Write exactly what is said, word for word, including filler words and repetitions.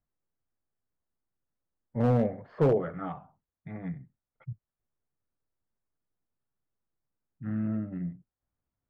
うん、そうやな。うん。うん。